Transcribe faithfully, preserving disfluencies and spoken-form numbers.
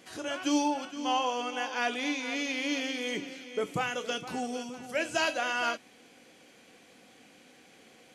خردود مال علی به فرق کوفه زدم